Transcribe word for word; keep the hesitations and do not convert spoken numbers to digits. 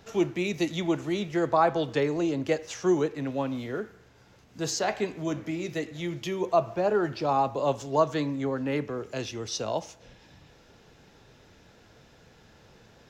would be that you would read your Bible daily and get through it in one year. The second would be that you do a better job of loving your neighbor as yourself.